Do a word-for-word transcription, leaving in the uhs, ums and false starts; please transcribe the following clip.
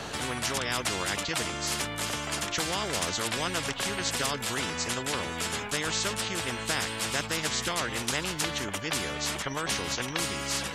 to enjoy outdoor activities. Chihuahuas are one of the cutest dog breeds in the world. They are so cute in fact that they have starred in many YouTube videos, commercials and movies.